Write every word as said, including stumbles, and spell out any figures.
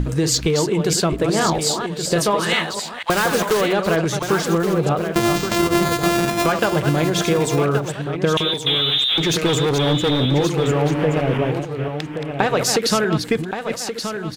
this scale into something else. That's all it is. When I was growing up and I was first learning about it, so I thought like minor scales were their own, major scales were their own thing, and modes were their own thing. And I had like, I had like six hundred fifty. I had like six hundred.